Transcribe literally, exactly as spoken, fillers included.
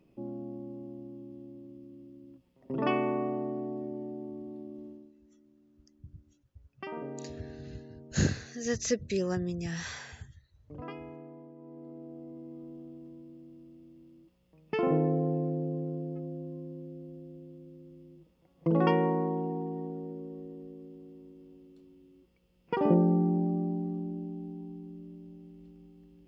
Зацепила меня.